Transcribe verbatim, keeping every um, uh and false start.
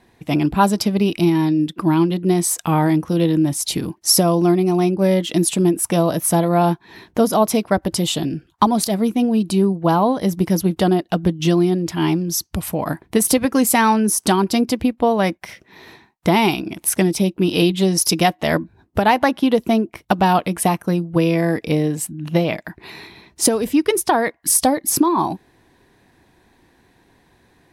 And positivity and groundedness are included in this too. So learning a language, instrument skill, et cetera, those all take repetition. Almost everything we do well is because we've done it a bajillion times before. This typically sounds daunting to people, like, dang, it's going to take me ages to get there. But I'd like you to think about exactly where is there. So if you can start, start small.